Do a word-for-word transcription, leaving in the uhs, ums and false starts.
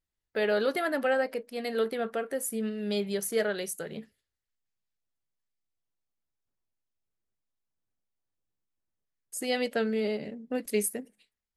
Pero la última temporada que tiene, la última parte, sí medio cierra la historia. Sí, a mí también. Muy triste.